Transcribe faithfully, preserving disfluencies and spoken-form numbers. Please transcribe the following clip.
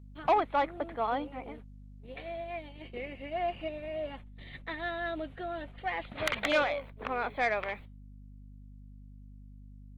Oh, it's like what's going right now. Yeah, I'm gonna crash the. You know what? Hold on, I'll start over.